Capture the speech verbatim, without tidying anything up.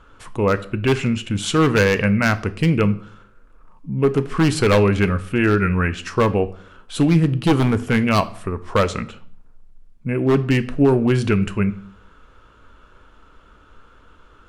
go expeditions to survey and map a kingdom, but the priests had always interfered and raised trouble, so we had given the thing up for the present. It would be poor wisdom to